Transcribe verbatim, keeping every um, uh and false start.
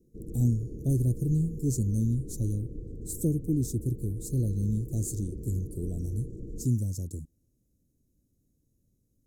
आं बायग्राफोरनि गोजोननायनि सायाव स्ट'र पलिसिफोरखौ सोलायनायनि गाज्रि गोहोमखौ लानानै जिंगा जादों।